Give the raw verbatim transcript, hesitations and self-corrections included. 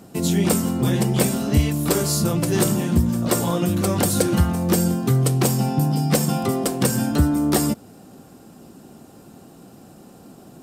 Dream when you leave for something new, I wanna come to.